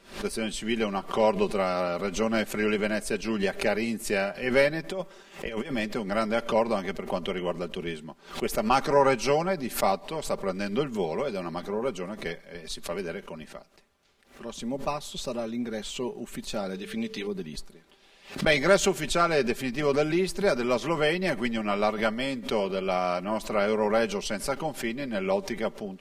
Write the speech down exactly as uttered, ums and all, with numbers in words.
Protezione civile è un accordo tra Regione Friuli Venezia Giulia, Carinzia e Veneto e ovviamente un grande accordo anche per quanto riguarda il turismo. Questa macro regione di fatto sta prendendo il volo ed è una macro regione che eh, si fa vedere con i fatti. Il prossimo passo sarà l'ingresso ufficiale definitivo dell'Istria. Beh, ingresso ufficiale definitivo dell'Istria, della Slovenia, quindi un allargamento della nostra Euroregio senza confini nell'ottica appunto